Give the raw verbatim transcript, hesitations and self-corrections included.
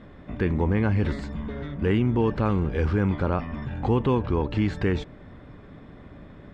てんごメガヘルツ レインボータウン エフエム から江東区をキーステーション